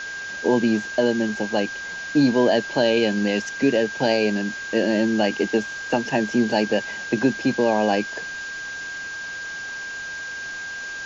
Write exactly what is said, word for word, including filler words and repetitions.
all these elements of like evil at play and there's good at play, and and, and like it just sometimes seems like the the good people are like